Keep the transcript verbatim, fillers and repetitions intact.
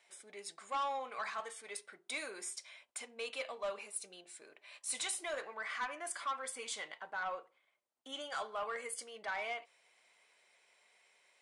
food is grown or how the food is produced to make it a low histamine food. So just know that when we're having this conversation about eating a lower histamine diet,